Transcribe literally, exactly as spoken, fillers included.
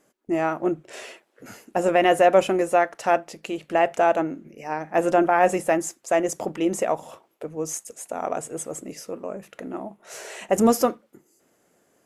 Ja, und also wenn er selber schon gesagt hat, okay, ich bleib da, dann ja, also dann war er sich seins, seines Problems ja auch bewusst, dass da was ist, was nicht so läuft, genau. Jetzt musst du,